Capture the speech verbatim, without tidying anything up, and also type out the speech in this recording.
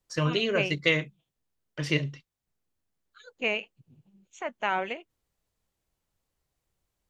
hacer un libro, así Ok, que, presidente. ok, aceptable.